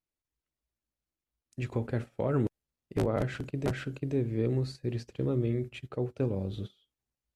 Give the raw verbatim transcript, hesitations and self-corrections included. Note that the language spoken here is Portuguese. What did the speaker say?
De qualquer forma, eu acho que devemos ser extremamente cautelosos.